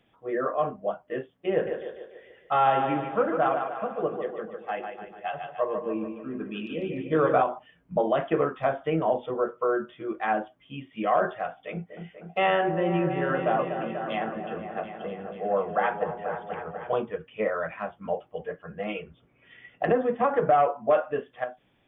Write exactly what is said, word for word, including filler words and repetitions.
clear on what this is. Uh, you've heard about a couple of different types of tests, probably through the media. You hear about molecular testing, also referred to as P C R testing, and then you hear about the antigen testing or rapid testing or point of care. It has multiple different names. And as we talk about what this test